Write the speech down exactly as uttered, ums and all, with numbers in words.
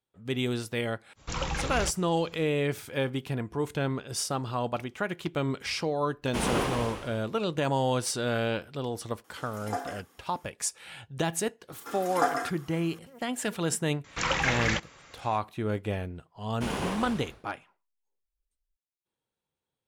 videos there. So let us know if uh, we can improve them somehow, but we try to keep them short and sort of, you know, uh, little demos, uh, little sort of current uh, topics. That's it for today. Thanks again for listening, and talk to you again on Monday. Bye.